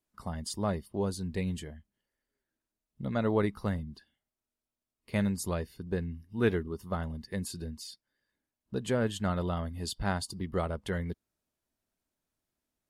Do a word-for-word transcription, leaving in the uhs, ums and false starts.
client's life was in danger, no matter what he claimed. Cannon's life had been littered with violent incidents, the judge not allowing his past to be brought up during the